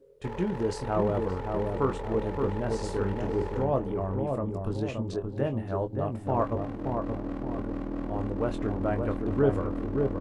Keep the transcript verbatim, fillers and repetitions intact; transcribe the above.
To do this, however, it first would have been necessary to withdraw the army from the positions it then held not far up on the western bank of the river.